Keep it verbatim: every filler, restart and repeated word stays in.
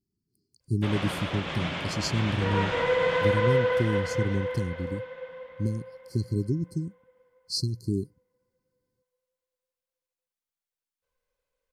e nelle difficoltà che ci sembrano veramente insormontabili, ma chi ha creduto sa che